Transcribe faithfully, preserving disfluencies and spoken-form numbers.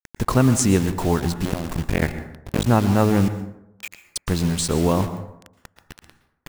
The clemency of the court is beyond compare. There's not another in prisoner so well.